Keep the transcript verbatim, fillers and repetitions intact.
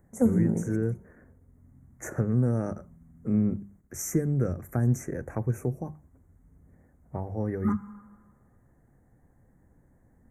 有一只成了嗯仙的番茄，它会说话，然后有一。